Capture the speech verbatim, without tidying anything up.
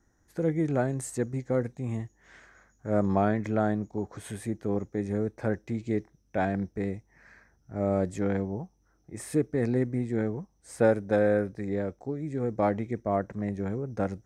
इस तरह की लाइंस जब भी काटती हैं, माइंड लाइन को खुसूसी तौर पे जो है थर्टी के टाइम पे आ, जो है वो इससे पहले भी जो है वो सर दर्द या कोई जो है बॉडी के पार्ट में जो है वो दर्द